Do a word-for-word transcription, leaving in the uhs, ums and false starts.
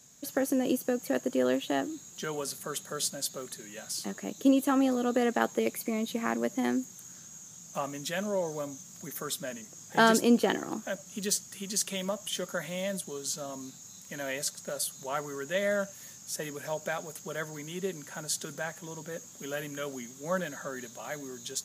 First person that you spoke to at the dealership? Joe was the first person I spoke to, yes. Okay. Can you tell me a little bit about the experience you had with him? Um, in general, or when we first met him? Um, just, in general. Uh, he just he just came up, shook our hands, was um, you know, asked us why we were there, said he would help out with whatever we needed, and kind of stood back a little bit. We let him know we weren't in a hurry to buy. We were just